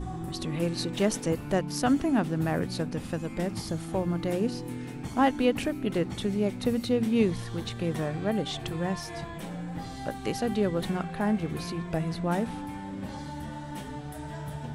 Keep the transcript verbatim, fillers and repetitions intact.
Mister Hale suggested that something of the merits of the featherbeds of former days might be attributed to the activity of youth which gave a relish to rest. But this idea was not kindly received by his wife.